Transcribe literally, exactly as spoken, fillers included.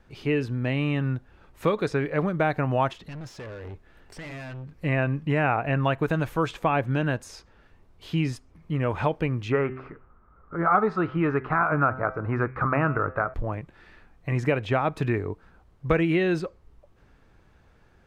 his main focus. I, I went back and watched Emissary, and and yeah, and like within the first five minutes, he's you know helping Jake. Obviously, he is a cat, not captain. He's a commander at that point, and he's got a job to do. But he is